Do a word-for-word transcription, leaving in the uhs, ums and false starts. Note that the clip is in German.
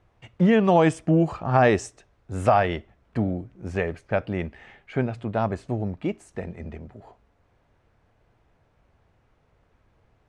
Ihr neues Buch heißt Sei du selbst. Kathleen, schön, dass du da bist. Worum geht's denn in dem Buch?